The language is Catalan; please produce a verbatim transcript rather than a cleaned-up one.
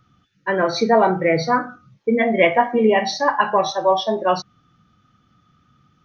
En el si de l'empresa, tenen dret a afiliar-se a qualsevol central sindical.